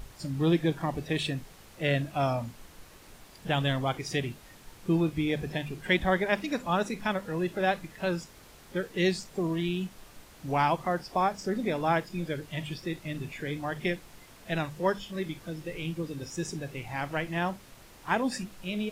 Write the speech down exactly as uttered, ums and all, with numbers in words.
some really good competition in um, down there in Rocket City. Who would be a potential trade target? I think it's honestly kind of early for that because there is three wild card spots. There's going to be a lot of teams that are interested in the trade market. And unfortunately, because of the Angels and the system that they have right now, I don't see any